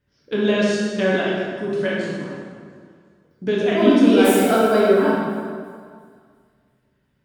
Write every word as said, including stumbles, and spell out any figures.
unless they're like good friends of mine. But I Well, need to he is like the other way around.